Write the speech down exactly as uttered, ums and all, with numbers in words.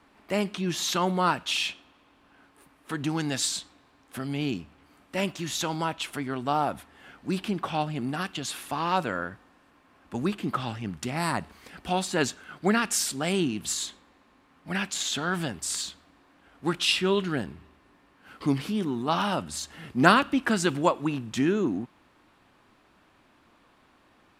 Thank you so much for doing this for me. Thank you so much for your love. We can call him not just Father, but we can call him Dad. Paul says, we're not slaves. We're not servants. We're children whom he loves, not because of what we do,